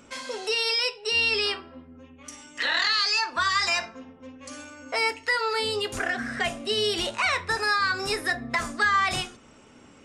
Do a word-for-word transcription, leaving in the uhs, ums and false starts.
Дили-дили. Трали-вали. Это мы не проходили, это нам не задавали.